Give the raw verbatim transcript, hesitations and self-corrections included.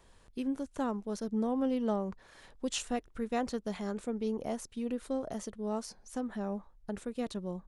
Even the thumb was abnormally long, which fact prevented the hand from being as beautiful as it was, somehow, unforgettable.